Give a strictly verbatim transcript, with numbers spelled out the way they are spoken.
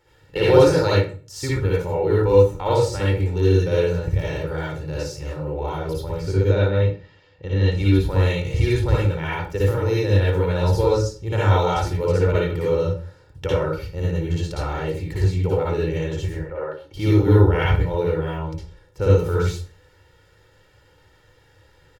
it wasn't like super difficult. We were both, I was sniping literally better than I think I ever have in Destiny. I don't know why I was playing so good that night. And then he was playing, he was playing the map differently than everyone else was. You know how last week was, everybody would go to dark, and then you would just die if you, because you don't have the advantage if you're in dark. He, we were wrapping all the way around to the first